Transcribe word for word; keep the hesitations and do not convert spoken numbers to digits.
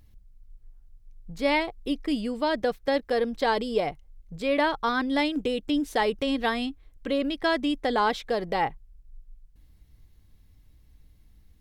जय इक युवा दफतर कर्मचारी ऐ जेह्‌ड़ा आनलाइन डेटिंग साइटें राहें प्रेमिका दी तलाश करदा ऐ।